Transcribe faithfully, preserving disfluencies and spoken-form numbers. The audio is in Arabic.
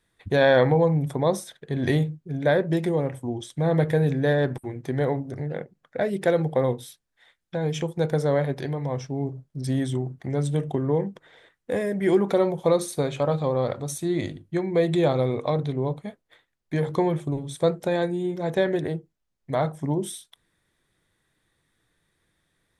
يعني عموما في مصر الايه اللاعب بيجري ورا الفلوس مهما كان اللاعب وانتمائه، اي كلام وخلاص. يعني شفنا كذا واحد، امام عاشور، زيزو، الناس دول كلهم آه، بيقولوا كلام وخلاص، شعارات ولا لا، بس ي- يوم ما يجي على الارض الواقع بيحكموا الفلوس. فانت يعني هتعمل ايه؟ معاك فلوس.